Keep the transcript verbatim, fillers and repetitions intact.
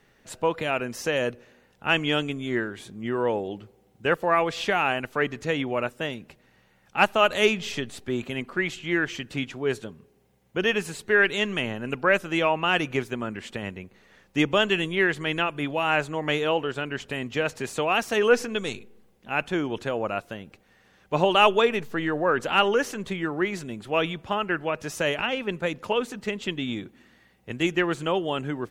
spoke out and said, I am young in years, and you are old. Therefore I was shy and afraid to tell you what I think. I thought age should speak, and increased years should teach wisdom. But it is the Spirit in man, and the breath of the Almighty gives them understanding. The abundant in years may not be wise, nor may elders understand justice. So I say, listen to me. I too will tell what I think. Behold, I waited for your words. I listened to your reasonings while you pondered what to say. I even paid close attention to you. Indeed, there was no one who